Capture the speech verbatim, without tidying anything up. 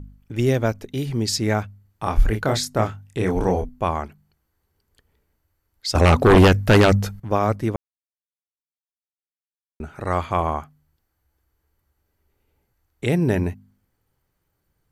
vievät ihmisiä Afrikasta Eurooppaan. Salakuljettajat vaativat rahaa. Ennen